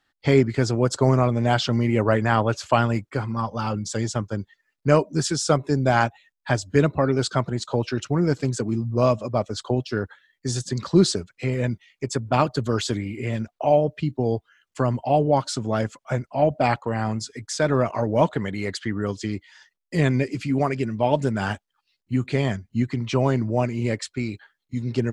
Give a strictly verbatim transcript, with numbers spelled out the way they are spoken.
hey, because of what's going on in the national media right now, let's finally come out loud and say something. No, this is something that has been a part of this company's culture. It's one of the things that we love about this culture is it's inclusive and it's about diversity, and all people from all walks of life and all backgrounds, et cetera, are welcome at eXp Realty. And if you want to get involved in that, you can. You can join One eXp. You can get